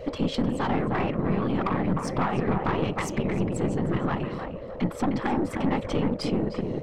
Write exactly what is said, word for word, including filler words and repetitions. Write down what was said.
Meditations that I write really are inspired by experiences in my life, and sometimes connecting to the